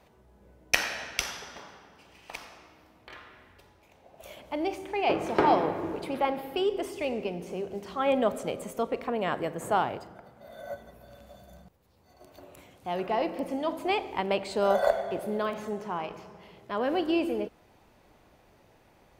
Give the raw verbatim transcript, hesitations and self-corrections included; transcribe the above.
And this creates a hole, which we then feed the string into and tie a knot in it to stop it coming out the other side. There we go, put a knot in it and make sure it's nice and tight. Now when we're using this